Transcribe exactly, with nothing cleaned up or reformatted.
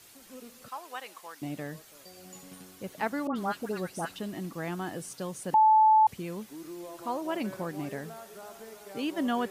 Call a wedding coordinator. If everyone left at a reception and Grandma is still sitting in the pew, call a wedding coordinator. They even know it's